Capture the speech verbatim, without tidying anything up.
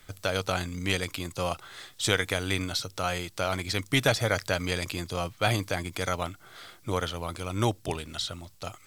herättää jotain mielenkiintoa Sörkän linnassa tai, tai ainakin sen pitäisi herättää mielenkiintoa vähintäänkin Keravan nuorisovankilan Nuppulinnassa, mutta